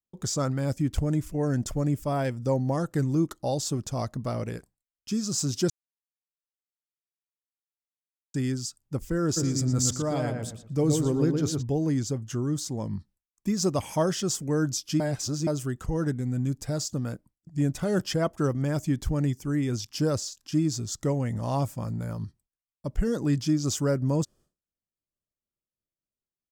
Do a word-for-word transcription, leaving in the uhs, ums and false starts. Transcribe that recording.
Focus on Matthew twenty-four and twenty-five, though Mark and Luke also talk about it. Jesus is just the Pharisees and the scribes, those religious bullies of Jerusalem. These are the harshest words Jesus has recorded in the New Testament. The entire chapter of Matthew twenty-three is just Jesus going off on them. Apparently, Jesus read most